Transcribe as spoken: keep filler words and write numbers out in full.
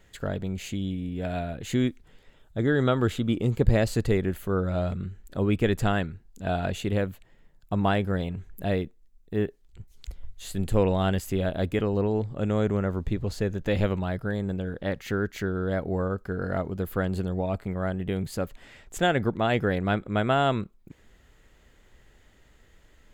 describing she uh, she I can remember she'd be incapacitated for um, a week at a time. Uh, she'd have a migraine. I it, just in total honesty, I, I get a little annoyed whenever people say that they have a migraine and they're at church or at work or out with their friends and they're walking around and doing stuff. It's not a migraine. My my mom.